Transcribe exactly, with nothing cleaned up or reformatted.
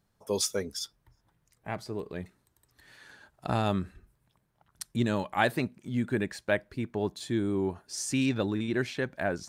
those things. Absolutely. Um, you know, I think you could expect people to see the leadership as